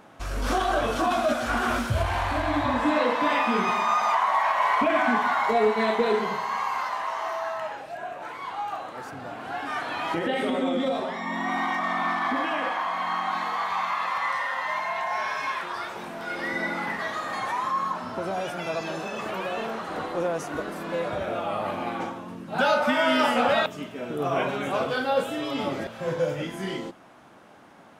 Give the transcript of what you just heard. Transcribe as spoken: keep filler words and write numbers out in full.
There we go, baby. Thank you, New York. Good night. 고생하셨습니다, 여러분. 고생하셨습니다. Dirty. Easy.